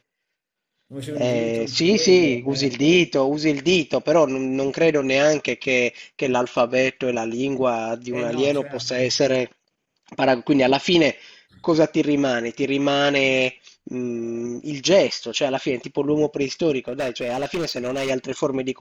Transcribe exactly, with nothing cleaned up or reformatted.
Come facevi Eh, tutto sì, sì, quello, usi il eh. dito, usi il dito, però non, non credo neanche che, che l'alfabeto e la lingua di un Eh no, alieno possa certo. essere paragon- Quindi alla fine cosa ti rimane? Ti rimane mm, il gesto, cioè alla fine tipo l'uomo preistorico, dai, cioè alla fine se non hai altre forme di